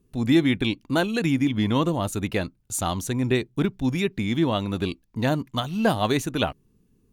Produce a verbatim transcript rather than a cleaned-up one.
പുതിയ വീട്ടിൽ നല്ല രീതിയിൽ വിനോദം ആസ്വദിക്കാൻ സാംസങ്ങിന്റെ ഒരു പുതിയ ടി.വി. വാങ്ങുന്നതിൽ ഞാൻ നല്ല ആവേശത്തിലാണ്.